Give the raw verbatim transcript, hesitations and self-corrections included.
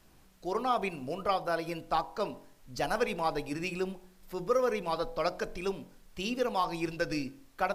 கொரோனாவின் மூன்றாவது அலையின் தாக்கம் ஜனவரி மாத இறுதியிலும் பிப்ரவரி மாத தொடக்கத்திலும் தீவிரமாக இருந்தது.